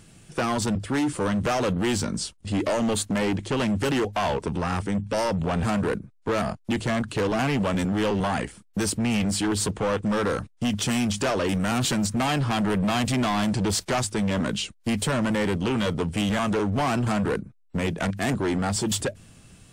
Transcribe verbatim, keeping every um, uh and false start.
two thousand three for invalid reasons. He almost made killing video out of Laughing Bob one hundred. Bruh, you can't kill anyone in real life. This means you support murder. He changed L A Mansion's nine hundred ninety-nine to disgusting image. He terminated Luna the V under one hundred, made an angry message to